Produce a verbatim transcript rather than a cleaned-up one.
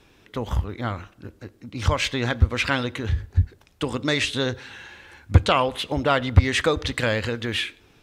Toch, ja, die gasten hebben waarschijnlijk uh, toch het meeste betaald om daar die bioscoop te krijgen. Dus